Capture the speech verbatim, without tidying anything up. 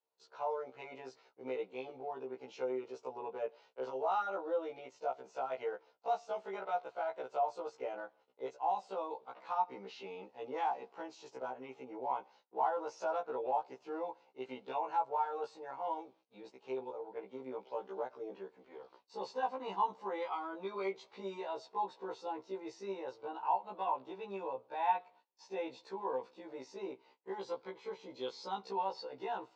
coloring pages. We made a game board that we can show you just a little bit. There's a lot of really neat stuff inside here. Plus, don't forget about the fact that it's also a scanner. It's also a copy machine, and yeah, it prints just about anything you want. Wireless setup, it'll walk you through. If you don't have wireless in your home, use the cable that we're going to give you and plug directly into your computer. So Stephanie Humphrey, our new H P uh, spokesperson on Q V C, has been out and about giving you a backstage tour of Q V C. Here's a picture she just sent to us, again,